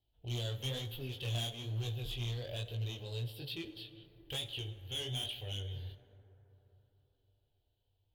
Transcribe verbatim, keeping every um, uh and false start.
We are very pleased to have you with us here at the Medieval Institute. Thank you very much for having me.